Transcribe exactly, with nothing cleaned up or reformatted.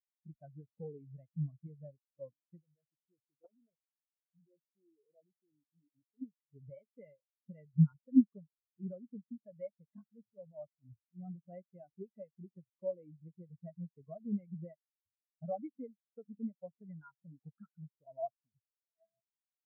prikazuje školu iz recimo hiljadu devetsto sedamdeset šeste. godine, gde su roditelji i učenik dete pred nastavnikom i roditelj pita dete kakve su ovo ocene. I onda sledeća slika je prikaz škole iz dve hiljade šesnaeste. godine gde roditelj to pitanje postavlja nastavniku kakve su ovo ocene.